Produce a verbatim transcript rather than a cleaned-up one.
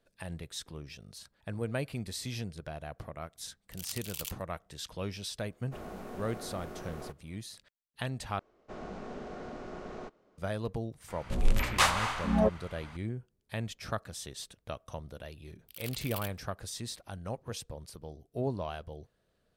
and exclusions. And when making decisions about our products, consider the product disclosure statement, roadside terms of use, and target. Available from N T I dot com dot A U and truck assist dot com dot A U. N T I and Truck Assist are not responsible or liable